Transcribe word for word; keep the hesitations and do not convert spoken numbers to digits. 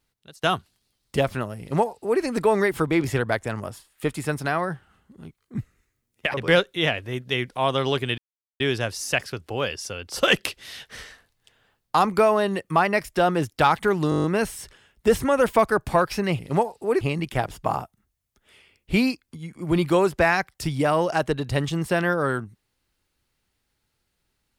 That's dumb. Definitely. And what what do you think the going rate for a babysitter back then was? Fifty cents an hour? Like, yeah, they barely, yeah. They they all they're looking to do is have sex with boys. So it's like, I'm going. My next dumb is Doctor Loomis. This motherfucker parks in a and what what a handicap spot. He you, when he goes back to yell at the detention center or